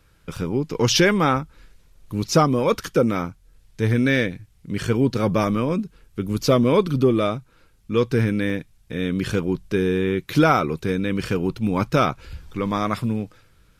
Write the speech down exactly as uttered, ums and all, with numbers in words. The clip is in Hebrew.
לחירות, או שמה קבוצה מאוד קטנה תהנה מחירות רבה מאוד, וקבוצה מאוד גדולה לא תהנה מחירות כלל, או תהנה מחירות מועטה. כלומר, אנחנו